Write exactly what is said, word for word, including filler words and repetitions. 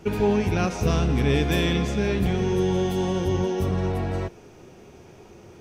Y la sangre del Señor.